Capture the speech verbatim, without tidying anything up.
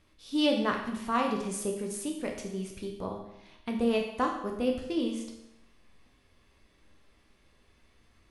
He had not confided his sacred secret to these people, and they had thought what they pleased.